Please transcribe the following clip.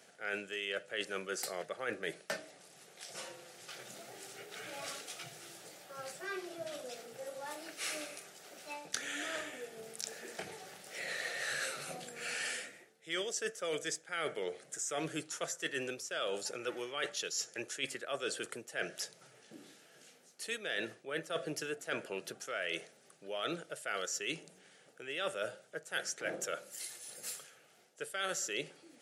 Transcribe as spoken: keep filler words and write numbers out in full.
and the uh, page numbers are behind me. He also told this parable to some who trusted in themselves and that were righteous and treated others with contempt. Two men went up into the temple to pray, one a Pharisee and the other a tax collector. The Pharisee